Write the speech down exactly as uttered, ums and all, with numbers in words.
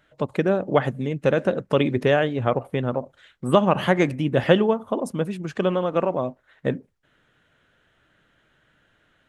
خطط كده واحد اتنين تلاتة، الطريق بتاعي هروح فين، هروح ظهر حاجة جديدة حلوة، خلاص ما فيش مشكلة ان انا اجربها.